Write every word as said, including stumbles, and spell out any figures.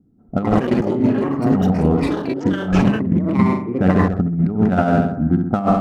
Alors, c'est la, le tas